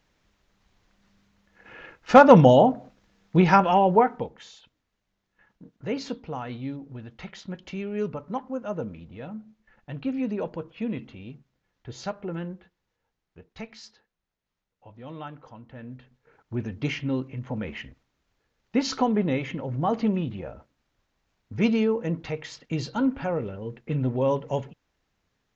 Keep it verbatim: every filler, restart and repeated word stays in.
Furthermore, we have our workbooks. They supply you with the text material, but not with other media, and give you the opportunity to supplement the text of the online content with additional information. This combination of multimedia, video and text, is unparalleled in the world of